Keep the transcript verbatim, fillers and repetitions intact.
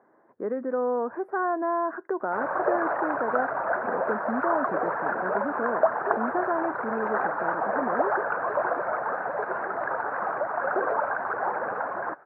예를 들어 회사나 학교가 차별 피해자가 어떤 진정을 제기했다라고 해서 공사장에 불이익을 줬다라고 하면